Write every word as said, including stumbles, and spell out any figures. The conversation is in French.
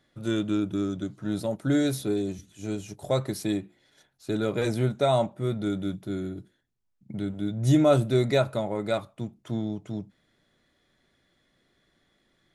de, de, de, de plus en plus. Et je, je crois que c'est, c'est le résultat un peu de, de, de, de, de- d'images de guerre quand on regarde tout, tout, tout,